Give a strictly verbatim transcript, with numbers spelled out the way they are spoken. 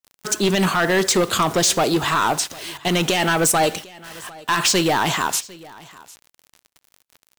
even harder to accomplish what you have? And again, I was like, actually, yeah, I have.